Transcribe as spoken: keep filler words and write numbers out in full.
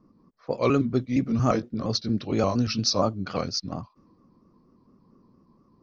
vor allem Begebenheiten aus dem trojanischen Sagenkreis nach.